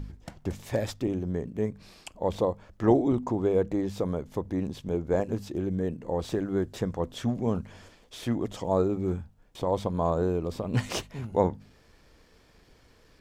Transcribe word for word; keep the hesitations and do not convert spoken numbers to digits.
det faste element, ikke? Og så blodet kunne være det, som er forbindes med vandets element, og selve temperaturen, syvogtredive, så og så meget, eller sådan, ikke? Mm. Hvor